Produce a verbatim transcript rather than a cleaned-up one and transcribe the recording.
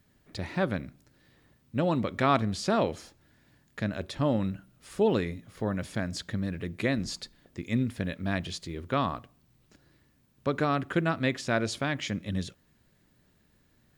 to heaven. No one but God himself can atone fully for an offense committed against the infinite majesty of God. But God could not make satisfaction in his